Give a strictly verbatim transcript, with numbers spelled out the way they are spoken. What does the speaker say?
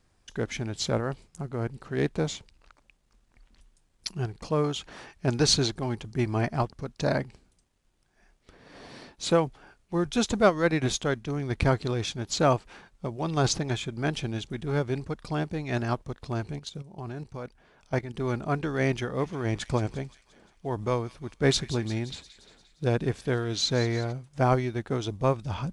description, et cetera. I'll go ahead and create this and close, and this is going to be my output tag. So we're just about ready to start doing the calculation itself. Uh, one last thing I should mention is we do have input clamping and output clamping. So on input, I can do an under range or over range clamping, or both, which basically means that if there is a uh, value that goes above the